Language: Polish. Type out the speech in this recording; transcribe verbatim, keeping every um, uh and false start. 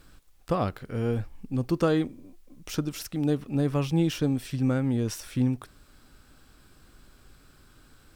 Tak, no tutaj przede wszystkim naj, najważniejszym filmem jest film,